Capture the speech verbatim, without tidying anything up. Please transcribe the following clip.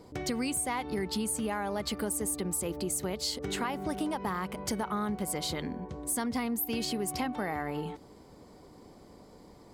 To reset your G C R electrical system safety switch, try flicking it back to the on position. Sometimes the issue is temporary.